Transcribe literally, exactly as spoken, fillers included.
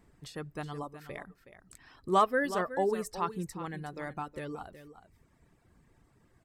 than a love affair. Lovers are always talking to one another about their love.